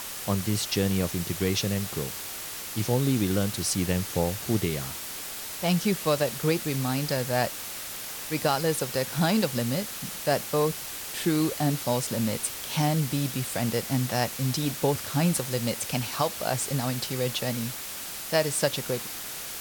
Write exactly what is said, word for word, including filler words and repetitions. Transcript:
on this journey of integration and growth, if only we learn to see them for who they are. Thank you for that great reminder that regardless of the kind of limit, that both true and false limits can be befriended, and that indeed both kinds of limits can help us in our interior journey. That is such a great